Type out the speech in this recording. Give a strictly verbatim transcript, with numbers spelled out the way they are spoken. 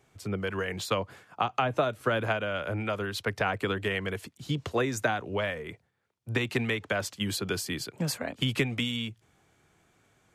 It's in the mid-range. So uh, I thought Fred had a, another spectacular game. And if he plays that way, they can make best use of this season. That's right. He can be